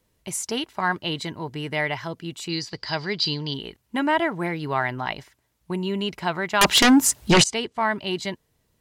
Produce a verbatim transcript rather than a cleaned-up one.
A State Farm agent will be there to help you choose the coverage you need, no matter where you are in life. When you need coverage options, your State Farm agent